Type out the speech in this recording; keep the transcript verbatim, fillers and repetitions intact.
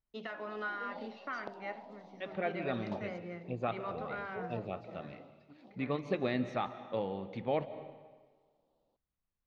Finita con una cliffhanger, come si E suol dire per le praticamente sì, serie. Remoto, esattamente, ah, ok, esattamente. Di ok. conseguenza, oh, ti porto